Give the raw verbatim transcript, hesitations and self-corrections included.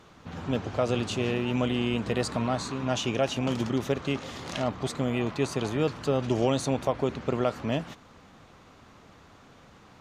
сме показали, че имали интерес към наши, наши играчи, имали добри оферти, пускаме ги да отидат да се развиват. Доволен съм от това, което привляхме.